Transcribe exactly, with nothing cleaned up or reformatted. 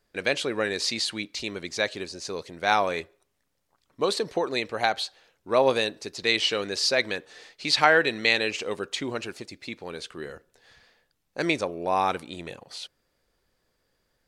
and eventually running a C-suite team of executives in Silicon Valley. Most importantly, and perhaps relevant to today's show in this segment, he's hired and managed over two hundred fifty people in his career. That means a lot of emails.